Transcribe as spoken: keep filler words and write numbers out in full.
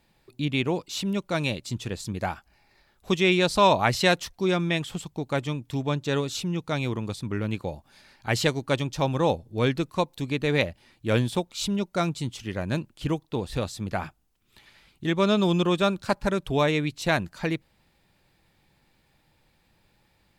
일 위로 십육 강에 진출했습니다. 호주에 이어서 아시아 축구연맹 소속 국가 중 두 번째로 십육 강에 오른 것은 물론이고 아시아 국가 중 처음으로 월드컵 두 개 대회 연속 십육 강 진출이라는 기록도 세웠습니다. 일본은 오늘 오전 카타르 도하에 위치한 칼리